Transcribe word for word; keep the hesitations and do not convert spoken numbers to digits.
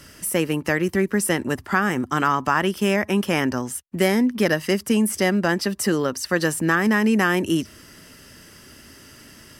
saving thirty-three percent with Prime on all body care and candles. Then get a fifteen-stem bunch of tulips for just nine ninety-nine each.